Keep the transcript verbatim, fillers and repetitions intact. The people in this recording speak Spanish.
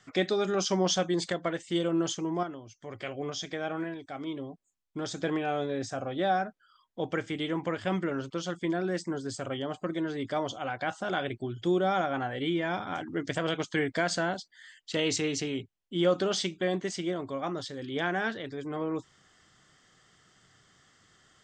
¿Por qué todos los Homo sapiens que aparecieron no son humanos? Porque algunos se quedaron en el camino, no se terminaron de desarrollar, o prefirieron, por ejemplo, nosotros al final des- nos desarrollamos porque nos dedicamos a la caza, a la agricultura, a la ganadería, a- empezamos a construir casas, sí, sí, sí. Y otros simplemente siguieron colgándose de lianas, entonces no evolucionaron